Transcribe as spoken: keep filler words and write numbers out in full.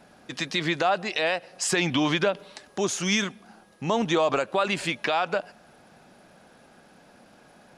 Competitividade é, sem dúvida, possuir mão de obra qualificada